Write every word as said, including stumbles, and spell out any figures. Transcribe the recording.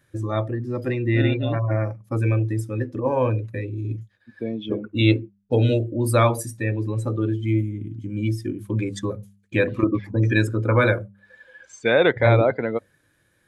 lá para eles aprenderem Uhum. a fazer manutenção eletrônica e Entendi. e como usar os sistemas lançadores de de míssil e foguete lá, que era o produto da empresa que eu trabalhava. Sério? Aí Caraca, o negócio